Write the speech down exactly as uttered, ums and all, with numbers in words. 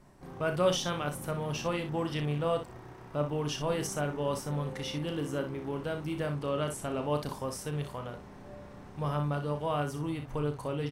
و داشتم از تماشای برج میلاد و برج‌های سر به آسمان کشیده لذت می‌بردم، دیدم دارد صلوات خاصه می‌خواند. محمد آقا از روی پل کالج